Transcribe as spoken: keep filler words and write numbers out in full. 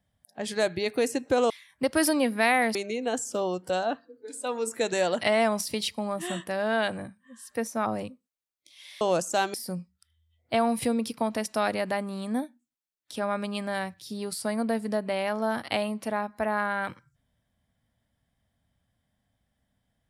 A Julia B é conhecida pelo... Depois do Universo... Menina Solta. Essa música dela. É, uns feat com Luan Santana. Esse pessoal aí. Boa, sabe? Isso. É um filme que conta a história da Nina, que é uma menina que o sonho da vida dela é entrar pra...